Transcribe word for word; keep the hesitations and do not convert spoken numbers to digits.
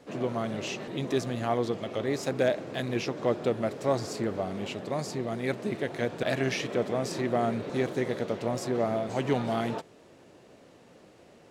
tudományos intézményhálózatnak a része, de ennél sokkal több, mert transzszilván, és a transzszilván értékeket erősíti, a transzszilván értékeket, a transzszilván hagyományt.